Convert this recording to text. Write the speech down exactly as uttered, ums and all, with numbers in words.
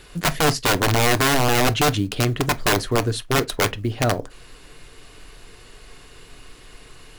The feast over, Narada and Malagigi came to the place where the sports were to be held.